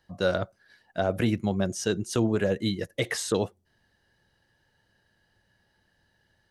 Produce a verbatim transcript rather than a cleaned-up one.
uh, vridmomentsensorer i ett exo.